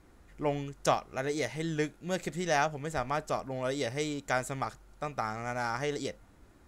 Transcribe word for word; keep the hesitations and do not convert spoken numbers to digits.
ลงเจาะรายละเอียดให้ลึกเมื่อคลิปที่แล้วผมไม่สามารถเจาะลงรายละเอียดให้การสมัครต่างๆนานาให้ละเอียด